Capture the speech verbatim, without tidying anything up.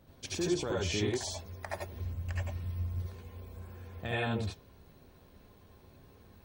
two spreadsheets, and